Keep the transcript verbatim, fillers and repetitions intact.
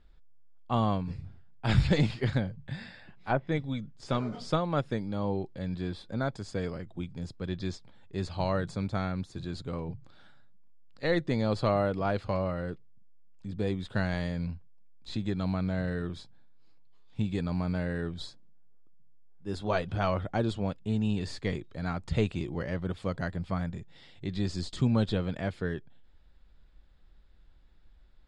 Um, I think, I think we some some I think know and just and not to say like weakness, but it just is hard sometimes to just go. Everything else hard, life hard. These babies crying, she getting on my nerves, he getting on my nerves. This white power, I just want any escape, and I'll take it wherever the fuck I can find it. It just is too much of an effort